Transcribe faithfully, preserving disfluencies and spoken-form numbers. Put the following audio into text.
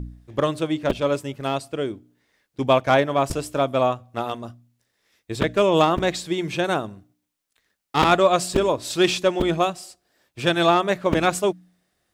bronzových a železných nástrojů. Tubal Kájinová sestra byla Naama. Řekl Lámech svým ženám, Ádo a Silo, slyšte můj hlas, ženy Lámechovi, naslouchejte.